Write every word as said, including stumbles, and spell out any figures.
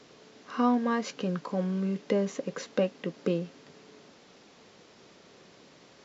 How much can commuters expect to pay?